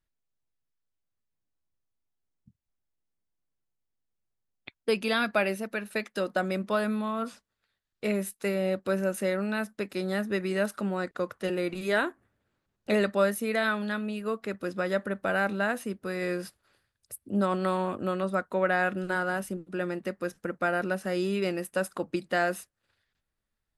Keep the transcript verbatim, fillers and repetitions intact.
Tequila me parece perfecto. También podemos, este, pues hacer unas pequeñas bebidas como de coctelería. Eh, le puedo decir a un amigo que pues vaya a prepararlas y pues no, no, no nos va a cobrar nada, simplemente pues prepararlas ahí en estas copitas